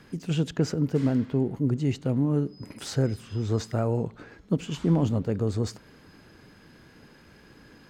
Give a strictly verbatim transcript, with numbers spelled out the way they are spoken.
I troszeczkę sentymentu gdzieś tam w sercu zostało. No przecież nie można tego zostawić.